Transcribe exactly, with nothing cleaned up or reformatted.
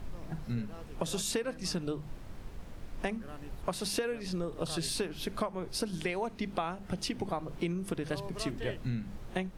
Mm. Og så sætter de sig ned, ikke? Og så sætter de sig ned, og så, så, så, kommer, så laver de bare partiprogrammet inden for det respektive der. Mm. Ikke?